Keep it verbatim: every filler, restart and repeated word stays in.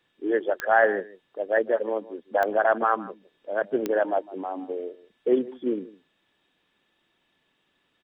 nezvakare takaita rinonzi danga ramambo, takatengera madzimambo eighteen.